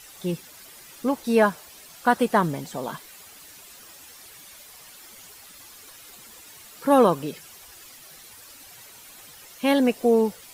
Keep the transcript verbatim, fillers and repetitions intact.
Teokki. Lukija Kati Tammensola. Prologi. Helmikuu